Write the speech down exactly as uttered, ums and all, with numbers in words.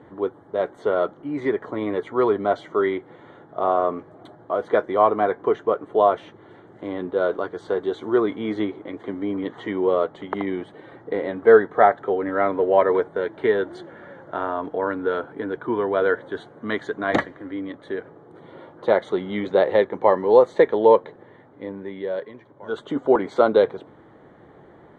with that's uh, easy to clean. It's really mess free. Um, it's got the automatic push button flush, and uh, like I said, just really easy and convenient to uh, to use, and very practical when you're out in the water with the kids um, or in the in the cooler weather. Just makes it nice and convenient to to actually use that head compartment. Well, let's take a look in the uh, engine compartment. This two forty Sun Deck is